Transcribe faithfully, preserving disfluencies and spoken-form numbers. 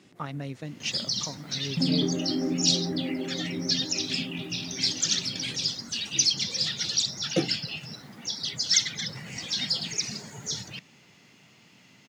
I may venture upon a review.